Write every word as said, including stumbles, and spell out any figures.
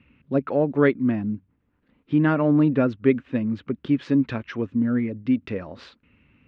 Like all great men, he not only does big things but keeps in touch with myriad details.